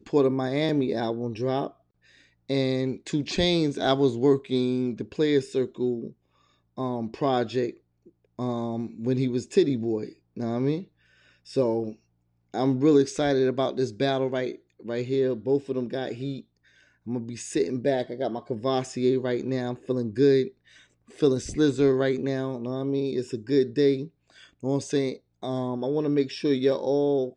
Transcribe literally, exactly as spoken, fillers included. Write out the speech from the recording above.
Port of Miami album dropped. And two Chainz, I was working the Player Circle um, project um, when he was Titty Boy. You know what I mean? So I'm really excited about this battle right right here. Both of them got heat. I'm going to be sitting back. I got my Cavassier right now. I'm feeling good. Feeling Slizzer right now. You know what I mean? It's a good day. You know what I'm saying? Um, I want to make sure y'all all